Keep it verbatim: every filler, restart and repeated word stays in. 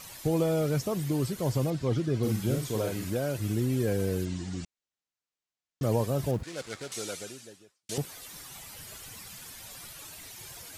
Pour le restant du dossier concernant le projet d'Evolugen sur la rivière, il est... Euh, il est... avoir rencontré la préfète de la vallée de la Gatineau.